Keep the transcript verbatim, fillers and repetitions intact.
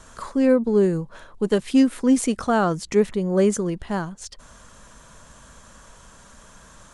clear blue, with a few fleecy clouds drifting lazily past.